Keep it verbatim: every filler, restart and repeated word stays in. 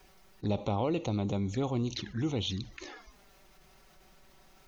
La parole est à Madame Véronique Louwagie.